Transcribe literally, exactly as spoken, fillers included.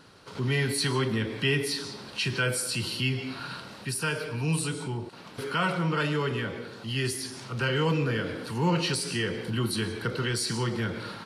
умеют сегодня петь, читать стихи, писать музыку. В каждом районе есть одаренные, творческие люди, которые сегодня